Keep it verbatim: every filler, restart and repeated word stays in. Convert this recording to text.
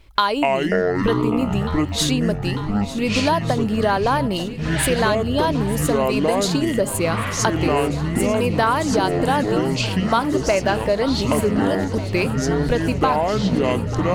आई प्रतिनिधि श्रीमती ਮ੍ਰਿਦੁਲਾ ਤੰਗੀਰਾਲਾ ਨੇ ਸੈਲਾਨੀਆਂ ਨੂੰ ਸੰਵੇਦਨਸ਼ੀਲ ਦੱਸਿਆ ਅਤੇ ਜ਼ਿੰਮੇਦਾਰ ਯਾਤਰਾ ਦੀ ਮੰਗ ਪੈਦਾ ਕਰਨ ਦੀ ਜ਼ਰੂਰਤ ਉੱਤੇ ਪ੍ਰਤਿਭਾ